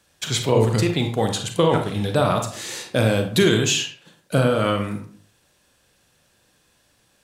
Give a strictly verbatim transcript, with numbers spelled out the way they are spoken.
gesproken. Over tipping points gesproken, ja. inderdaad. Uh, dus... Um,